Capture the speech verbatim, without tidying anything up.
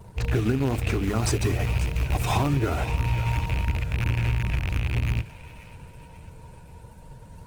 glimmer of curiosity, of hunger.